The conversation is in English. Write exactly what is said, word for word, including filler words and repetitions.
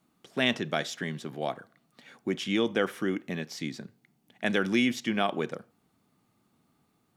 planted by streams of water, which yield their fruit in its season, and their leaves do not wither.